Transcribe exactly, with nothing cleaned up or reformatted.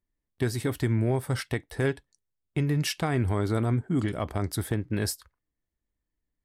der sich auf dem Moor versteckt hält, in den Steinhäusern am Hügelabhang zu finden ist.